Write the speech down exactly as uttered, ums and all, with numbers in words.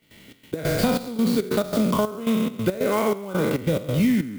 That Tuscaloosa Custom Carbine, they are the one that can help you